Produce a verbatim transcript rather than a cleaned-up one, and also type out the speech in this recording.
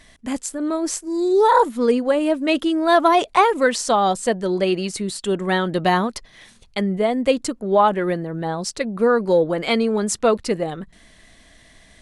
"That's the most lovely way of making love I ever saw," said the ladies who stood round about. And then they took water in their mouths to gurgle when anyone spoke to them.